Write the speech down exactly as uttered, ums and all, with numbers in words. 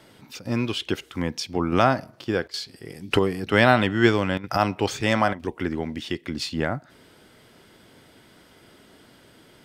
Δεν το σκεφτούμε έτσι πολλά. Κοίταξε, το, το έναν επίπεδο είναι αν το θέμα είναι προκλητικό, π.χ. εκκλησία.